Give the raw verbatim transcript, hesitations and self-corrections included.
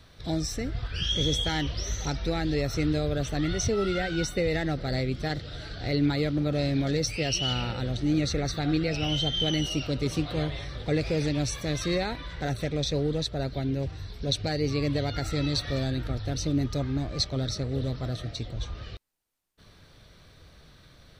once, que se están actuando y haciendo obras también de seguridad, y este verano, para evitar el mayor número de molestias a, a los niños y a las familias, vamos a actuar en cincuenta y cinco colegios de nuestra ciudad para hacerlos seguros, para cuando los padres lleguen de vacaciones puedan encontrarse un entorno escolar seguro para sus chicos.